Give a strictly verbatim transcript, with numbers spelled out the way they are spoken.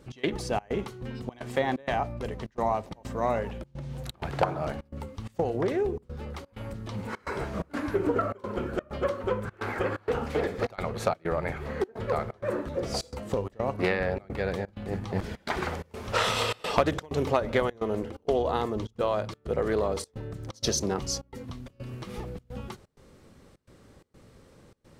Jeep say when it found out that it could drive off-road? I don't know. Four-wheel? I don't know what to say to you on here. I don't know. Four-wheel drive? Yeah, I get it, yeah, yeah, yeah. I did contemplate going on an all-almond diet, but I realised it's just nuts.